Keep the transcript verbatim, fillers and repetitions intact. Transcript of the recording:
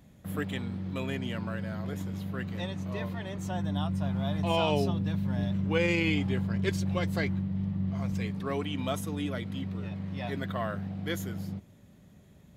freaking millennium right now. This is freaking. And it's different um, inside than outside, right? It oh, sounds so different. Way different. It's like, it's like I would say throaty, muscly, like deeper yeah, yeah. in the car. This is